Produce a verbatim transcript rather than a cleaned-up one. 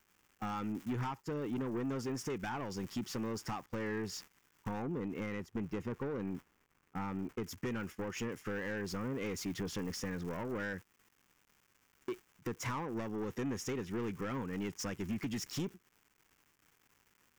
um, you have to, you know, win those in-state battles and keep some of those top players home, and, and it's been difficult, and um, it's been unfortunate for Arizona and A S U to a certain extent as well, where it, the talent level within the state has really grown, and it's like if you could just keep